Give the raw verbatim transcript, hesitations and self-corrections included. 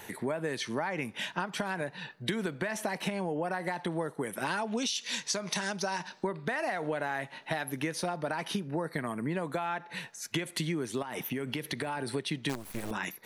Whether it's writing, I'm trying to do the best I can with what I got to work with. I wish sometimes I were better at what I have the gifts of, but I keep working on them. You know, God's gift to you is life. Your gift to God is what you do with your life.